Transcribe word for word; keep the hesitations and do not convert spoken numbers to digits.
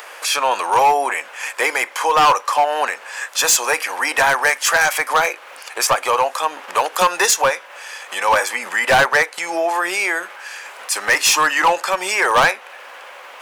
on the road, and they may pull out a cone and just so they can redirect traffic, right? It's like, yo, don't come, don't come this way. You know, as we redirect you over here to make sure you don't come here, right?